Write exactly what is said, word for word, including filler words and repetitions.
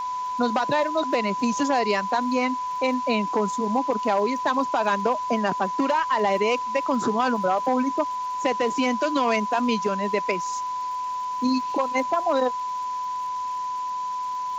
nos va a traer unos beneficios, Adrián, también en, en consumo, porque hoy estamos pagando en la factura a la E D E C de consumo de alumbrado público setecientos noventa millones de pesos. Y con esta moderna